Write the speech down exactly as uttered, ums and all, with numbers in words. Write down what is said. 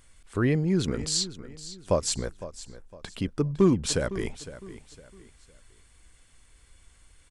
Free amusements, thought Smith, to keep the boobs happy.